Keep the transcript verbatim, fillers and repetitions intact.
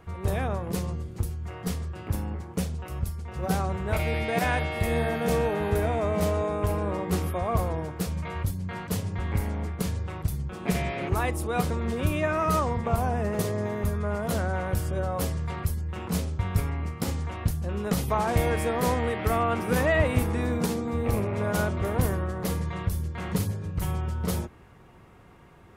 now. Well, nothing bad can or will befall. The lights welcome me all by myself, and the fire's only bronze, they do not burn.